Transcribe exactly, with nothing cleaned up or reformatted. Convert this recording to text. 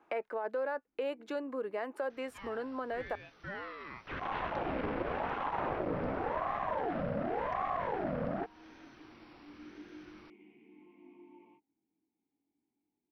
एक्वादोरात एक जून भुरग्यांचो दीस म्हणून मनयतात.